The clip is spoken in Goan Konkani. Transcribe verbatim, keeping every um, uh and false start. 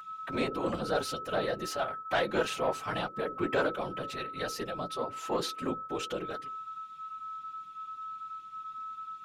मे दोन हजार सतरा ह्या दिसा टायगर श्रॉफ हाणें आपल्या ट्विटर अकाउंटाचेर ह्या सिनेमाचो फर्स्ट लूक पोस्टर घातलो.